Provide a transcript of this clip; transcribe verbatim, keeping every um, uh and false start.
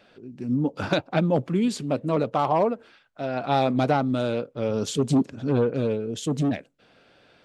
un mot plus, maintenant la parole à Madame Sotinel.